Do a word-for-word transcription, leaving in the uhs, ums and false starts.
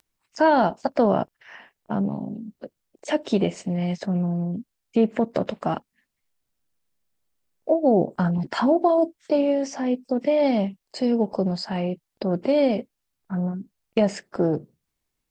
か、あとは、あの、茶器ですね、その、ティーポットとかを、あの、タオバオっていうサイトで、中国のサイトで、あの、安く